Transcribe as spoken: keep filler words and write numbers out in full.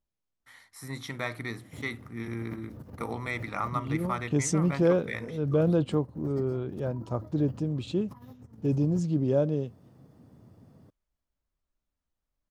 Sizin için belki bir şey e, de olmayabilir, anlamda ifade Yok, etmeyebilir ama ben kesinlikle çok beğenmiştim e, ben de doğrusu. çok e, yani takdir ettiğim bir şey. Dediğiniz gibi yani